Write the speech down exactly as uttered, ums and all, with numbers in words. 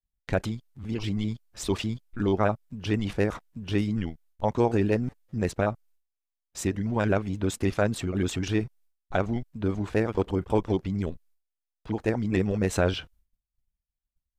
Cathy, Virginie, Sophie, Laura, Jennifer, Jane ou encore Hélène, n'est-ce pas? C'est du moins l'avis de Stéphane sur le sujet. À vous de vous faire votre propre opinion. Pour terminer mon message.